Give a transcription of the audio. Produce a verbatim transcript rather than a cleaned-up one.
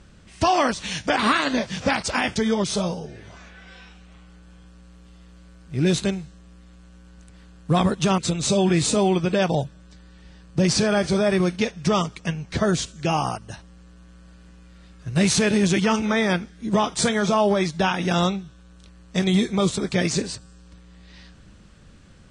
force behind it that's after your soul. You listening? Robert Johnson sold his soul to the devil. They said after that he would get drunk and curse God. And they said he was a young man. Rock singers always die young in the, most of the cases.